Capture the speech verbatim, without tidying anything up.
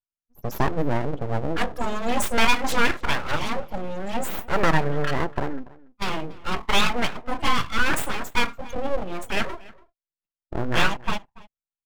Você sabe, né? Antunes, mas já fala, Antunes. A Maravilha já fala. É, a pré, porque elas são as pequenininhas, sabe? Uhum.